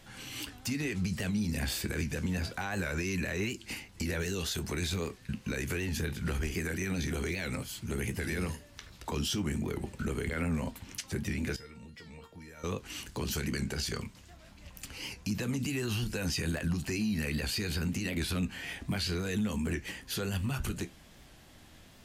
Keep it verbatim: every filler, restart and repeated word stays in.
Tiene vitaminas, las vitaminas A, la D, la E y la B doce, por eso la diferencia entre los vegetarianos y los veganos. Los vegetarianos consumen huevo, los veganos no. Se tienen que hacer mucho más cuidado con su alimentación. Y también tiene dos sustancias, la luteína y la zeaxantina, que son, más allá del nombre, son las más protectoras